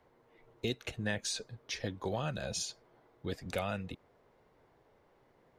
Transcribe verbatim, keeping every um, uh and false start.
It connects Chaguanas with Gondi.